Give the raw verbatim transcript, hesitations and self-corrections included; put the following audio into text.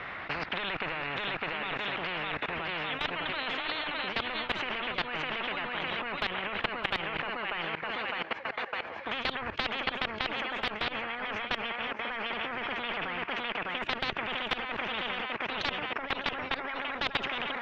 लेके जा रहे हैं लेके जा रहे हैं